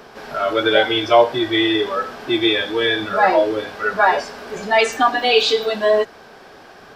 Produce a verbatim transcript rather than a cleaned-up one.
Uh, whether that means all P V or P V and wind or right. all wind, whatever right. it is. It's a nice combination when the